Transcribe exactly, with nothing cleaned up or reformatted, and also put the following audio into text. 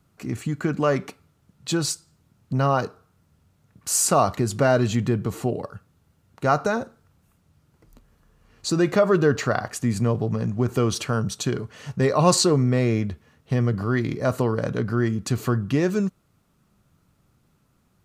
if you could like just not suck as bad as you did before. Got that? So they covered their tracks, these noblemen, with those terms too. They also made him agree, Ethelred agree, to forgive and